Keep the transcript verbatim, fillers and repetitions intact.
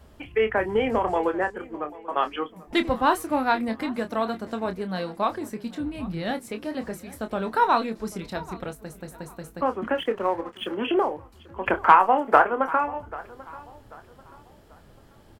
sveika, nei normalu, net ir būnant mano amžiaus. Tai papasakok, Agne, kaipgi atrodo ta tavo diena ilgokai, sakyčiau, miegi, atsikeli, kas vyksta toliau, ką valgai pusryčiams įprastais, tais, tais, tais, tais. Tos, kažkaip draugu, čia nežinau, kokią kavą, dar vieną kavą, dar vieną kavą.